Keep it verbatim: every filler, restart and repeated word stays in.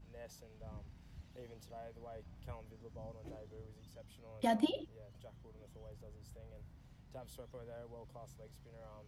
Ness, and um, even today, the way Callum Vidler bowled on debut was exceptional. And, um, yeah, Jack Wildermuth always does his thing, and to have Swepo there, a world-class leg spinner, um,